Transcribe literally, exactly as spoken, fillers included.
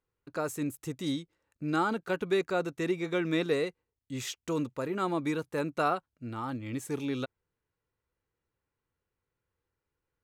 ಹಣಕಾಸಿನ್ ಸ್ಥಿತಿ ನಾನ್ ಕಟ್ಬೇಕಾದ್ ತೆರಿಗೆಗಳ್ ಮೇಲೆ ಇಷ್ಟೊಂದ್ ಪರಿಣಾಮ ಬೀರತ್ತೆ ಅಂತ ನಾನ್ ಎಣಿಸಿರ್ಲಿಲ್ಲ.